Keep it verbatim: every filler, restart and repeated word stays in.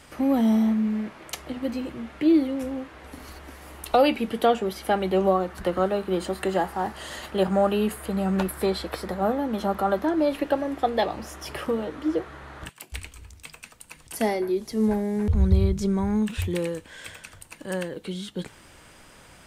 Poème. Je vous dis bisous. Ah oui, puis plus tard, je vais aussi faire mes devoirs, et cetera. Là, les choses que j'ai à faire. Lire mon livre, finir mes fiches, et cetera. Là, mais j'ai encore le temps, mais je vais quand même prendre d'avance. Du coup, euh, bisous. Salut tout le monde. On est dimanche le... Euh, que je dis pas...